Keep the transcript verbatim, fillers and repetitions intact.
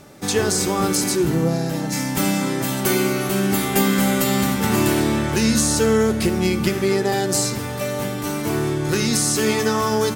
Just wants to ask, please sir, can you give me an answer? Please say no.